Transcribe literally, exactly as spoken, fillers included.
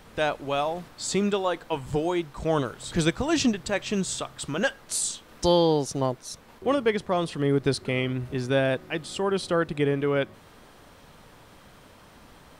that well seem to like avoid corners because the collision detection sucks my nuts. Those nuts. One of the biggest problems for me with this game is that I'd sort of start to get into it